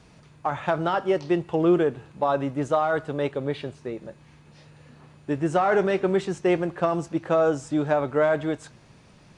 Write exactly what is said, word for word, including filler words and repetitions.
are, have not yet been polluted by the desire to make a mission statement. The desire to make a mission statement comes because you have a graduate